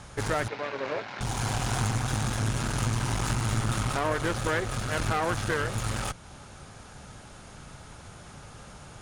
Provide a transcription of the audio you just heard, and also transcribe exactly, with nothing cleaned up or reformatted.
Attractive under the hood. Power disc brakes and power steering.